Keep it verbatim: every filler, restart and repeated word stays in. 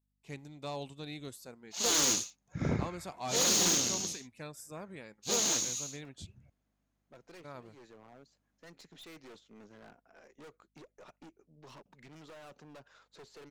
kendini daha olduğundan iyi göstermeye çalışıyor. Ama mesela aile olması imkansız abi yani. En azından benim için. Bak direkt şimdi gireceğim abi. Sen çıkıp şey diyorsun mesela, yok bu günümüz hayatında sosyal